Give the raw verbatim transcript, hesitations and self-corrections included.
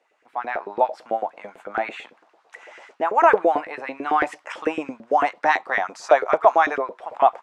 You'll find out lots more information. Now what I want is a nice clean white background. So I've got my little pop-up